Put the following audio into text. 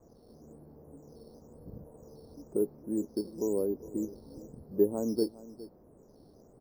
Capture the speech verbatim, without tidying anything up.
That's beautiful, I see behind the